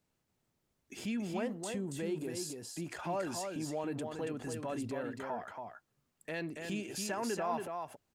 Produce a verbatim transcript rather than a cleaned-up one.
He, he went, went to, to Vegas, Vegas because, because he wanted he to play wanted with to play his buddy, his buddy Derek Carr. Carr. And, and he, he sounded, sounded off